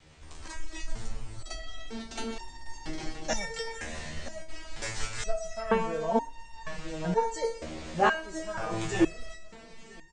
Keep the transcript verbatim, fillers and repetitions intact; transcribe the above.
That's the fan drill on, and that's it. That is how you do